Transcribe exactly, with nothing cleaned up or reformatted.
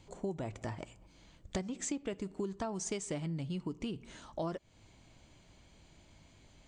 खो बैठता है। तनिक सी प्रतिकूलता उसे सहन नहीं होती और